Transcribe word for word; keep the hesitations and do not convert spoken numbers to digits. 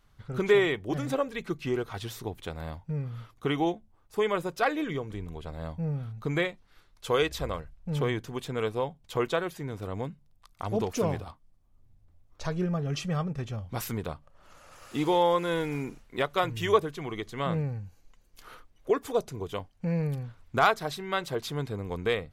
그렇죠. 근데 모든 네. 사람들이 그 기회를 가질 수가 없잖아요. 음. 그리고 소위 말해서 잘릴 위험도 있는 거잖아요. 음. 근데 저의 채널, 음. 저의 유튜브 채널에서 절 자를 수 있는 사람은 아무도 없죠. 없습니다. 자기 일만 열심히 하면 되죠. 맞습니다. 이거는 약간 음. 비유가 될지 모르겠지만 음. 골프 같은 거죠. 음. 나 자신만 잘 치면 되는 건데